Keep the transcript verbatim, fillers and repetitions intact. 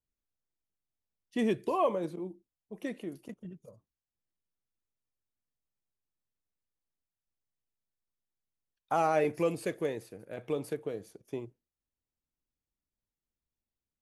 Te irritou, mas o, o que que, o que que irritou? Ah, em plano sequência. É plano sequência, sim.